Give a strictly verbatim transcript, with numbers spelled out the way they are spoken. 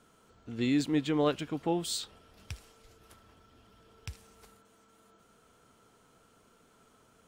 these medium electrical poles.